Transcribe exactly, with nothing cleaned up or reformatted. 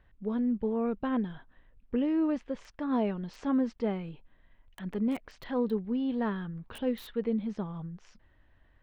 One bore a banner, blue as the sky on a summer's day, and the next held a wee lamb close within his arms.